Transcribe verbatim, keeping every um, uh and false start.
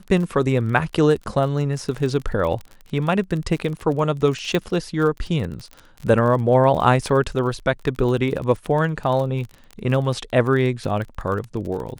been for the immaculate cleanliness of his apparel, he might have been taken for one of those shiftless Europeans that are a moral eyesore to the respectability of a foreign colony in almost every exotic part of the world.